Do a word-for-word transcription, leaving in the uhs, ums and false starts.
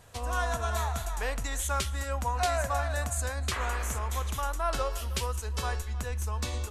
Make disappear, want this violence and crime. So much man I love to fuss and fight, we take some